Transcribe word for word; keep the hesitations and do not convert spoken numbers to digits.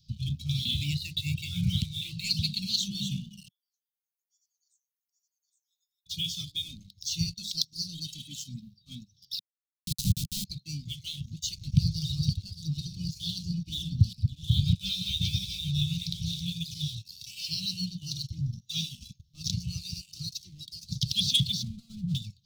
ये से ठीक है रोटी अपनी कितना सुबह से छह सात दिन होगा छह तो सात दिन होगा चौबीस सुई हां करते करते पीछे करते हैं हालत है छोटी तो सारा दूध किलो होगा हालत है भाई जाने को बारह लीटर दूध में निचोड़ सारा दूध बारह किलो हां बाकी जनाब ये खाज को वादा करता किसी किस्म का नहीं भाई